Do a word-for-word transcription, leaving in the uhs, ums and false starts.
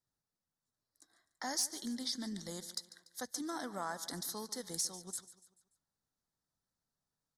As the Englishmen left, Fatima arrived and filled her vessel with